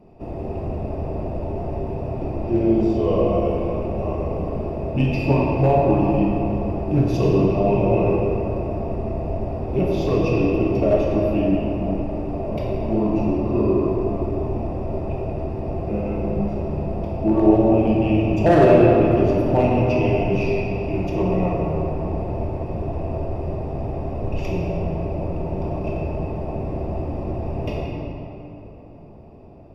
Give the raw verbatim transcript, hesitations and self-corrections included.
is uh, uh, beachfront property in southern Illinois. If such a catastrophe were to occur, and we're already being told because of climate change it's going to happen. So